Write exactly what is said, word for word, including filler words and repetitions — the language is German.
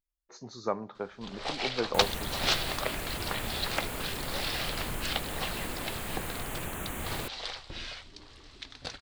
letzten Zusammentreffen mit dem Umweltausschuss.